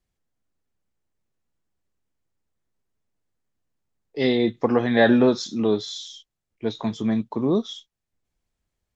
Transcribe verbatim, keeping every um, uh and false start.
Eh, por lo general los, los, los consumen crudos.